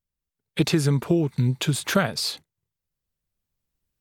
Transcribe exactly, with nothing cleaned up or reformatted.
It is important to stress.